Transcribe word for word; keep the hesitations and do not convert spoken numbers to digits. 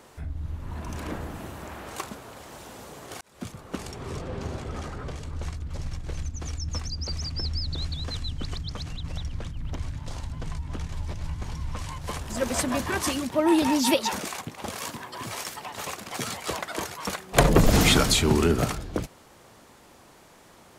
Zrobię sobie pracę i upoluję niedźwiedzia. Ślad się urywa.